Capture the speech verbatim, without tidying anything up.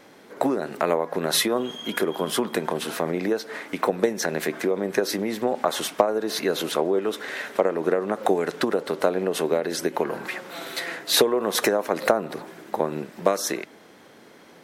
acudan a la vacunación y que lo consulten con sus familias y convenzan efectivamente a sí mismo, a sus padres y a sus abuelos para lograr una cobertura total en los hogares de Colombia. Solo nos queda faltando, con base